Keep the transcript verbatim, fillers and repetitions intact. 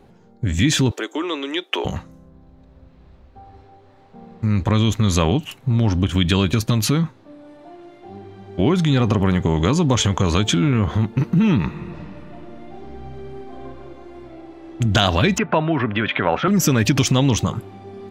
Весело, прикольно, но не то. Производственный завод. Может быть, вы делаете станции? Поезд, генератор парникового газа, башня указатель. Давайте поможем девочке-волшебнице найти то, что нам нужно.